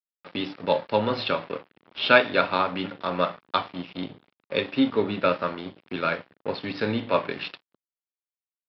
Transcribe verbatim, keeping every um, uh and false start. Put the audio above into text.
Hafiz about Thomas Shelford, Shaikh Yahya bin Ahmad Afifi, and P. Govindasamy Pillai was recently published.